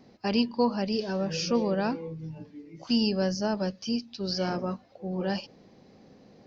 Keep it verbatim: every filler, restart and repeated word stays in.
Ariko hari abashobora kwibaza bati tuzabakura he